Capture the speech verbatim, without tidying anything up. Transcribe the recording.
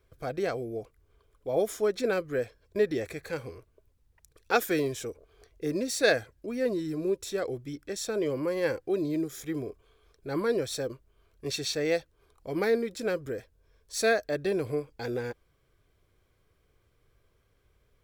pade a wowɔ, w'awofoɔ gyinaberɛ ne deɛ ɛkeka ho. Afei nso, ɛni sɛ woyɛ nyiyimu tia obi ɛsiane ɔman a ɔnii no firi mu, na manyɔsɛm, nhyehyɛeɛ, ɔman no gyinaberɛ sɛ ɛde ne ho anaa